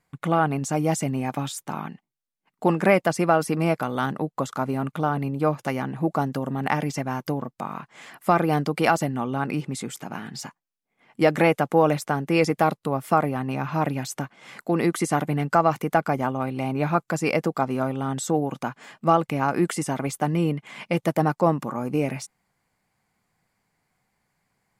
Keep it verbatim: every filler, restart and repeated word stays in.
klaaninsa jäseniä vastaan. Kun Greta sivalsi miekallaan Ukkoskavion klaanin johtajan Hukanturman ärisevää turpaa, Farian tuki asennollaan ihmisystäväänsä. Ja Greta puolestaan tiesi tarttua Fariania harjasta, kun yksisarvinen kavahti takajaloilleen ja hakkasi etukavioillaan suurta, valkeaa yksisarvista niin, että tämä kompuroi vierestä.